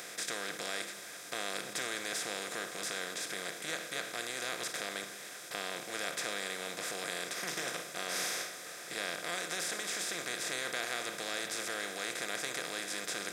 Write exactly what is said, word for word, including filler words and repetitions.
story of like uh, doing this while the group was there and just being like, yep, yep, I knew that was coming, um, without telling anyone beforehand. um, yeah, uh, there's some interesting bits here about how the blades are very weak, and I think it leads into the